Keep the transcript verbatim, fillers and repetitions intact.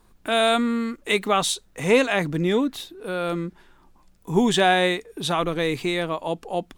Um, ik was heel erg benieuwd um, hoe zij zouden reageren op, op